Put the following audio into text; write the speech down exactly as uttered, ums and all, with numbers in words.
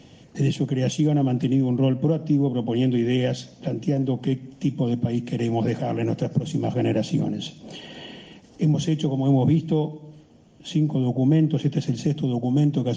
Desde su creación ha mantenido un rol proactivo, proponiendo ideas, planteando qué tipo de país queremos dejarle a nuestras próximas generaciones. Hemos hecho, como hemos visto, cinco documentos, este es el sexto documento que